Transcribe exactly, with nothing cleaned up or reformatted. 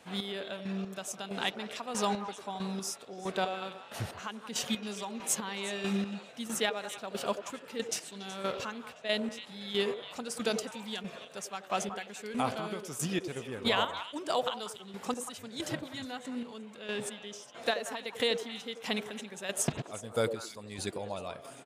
wie ähm, dass du dann einen eigenen Coversong bekommst oder handgeschriebene Songzeilen. Dieses Jahr war das, glaube ich, auch Tripkit, so eine Punkband, die konntest du dann tätowieren. Das war quasi ein Dankeschön. Ach, du durftest sie tätowieren? Ja, wow. Und auch andersrum. Du konntest dich von ihnen tätowieren lassen und äh, sie dich. Da ist halt der Kreativität keine Grenzen gesetzt. I've been focused on music all my life.